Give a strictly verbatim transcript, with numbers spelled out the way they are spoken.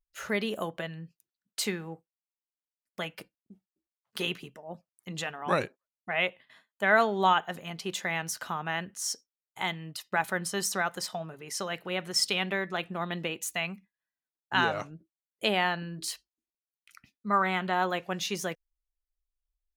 pretty open to like gay people in general. Right. Right. There are a lot of anti-trans comments and references throughout this whole movie. So like we have the standard like Norman Bates thing. Um, yeah. And Miranda, like when she's like